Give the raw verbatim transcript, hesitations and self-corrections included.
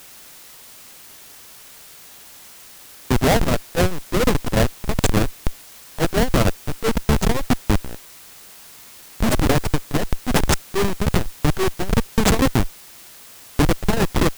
Walmart